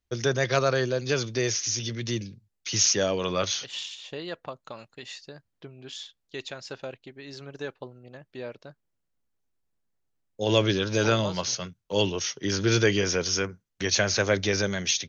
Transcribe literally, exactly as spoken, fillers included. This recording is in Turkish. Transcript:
Elde ne kadar eğleneceğiz, bir de eskisi gibi değil. Pis ya buralar. E, Şey yapak kanka işte dümdüz. Geçen sefer gibi İzmir'de yapalım yine bir yerde. Olabilir, neden Olmaz mı? olmasın? Olur. İzmir'i de gezeriz hem. Geçen sefer gezememiştik.